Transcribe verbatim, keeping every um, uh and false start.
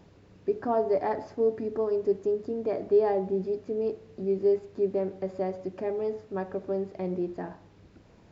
because the apps fool people into thinking that they are legitimate users give them access to cameras microphones and data